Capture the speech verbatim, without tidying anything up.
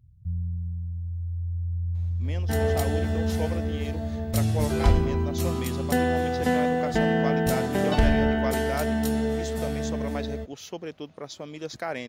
Menos com saúde, então sobra dinheiro para colocar alimento na sua mesa. A partir do momento que você tem uma educação de qualidade, uma merenda de qualidade, isso também sobra mais recursos, sobretudo para as famílias carentes.